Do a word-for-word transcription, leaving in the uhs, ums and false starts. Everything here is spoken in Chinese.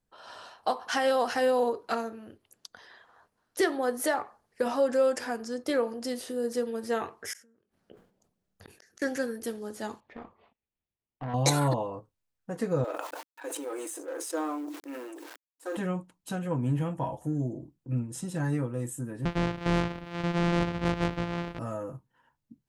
哦，还有还有，嗯，芥末酱，然后只有产自地龙地区的芥末酱是真正的芥末酱，这样。哦，那这个还挺有意思的。像嗯，像这种像这种名城保护，嗯，新西兰也有类似的，就呃。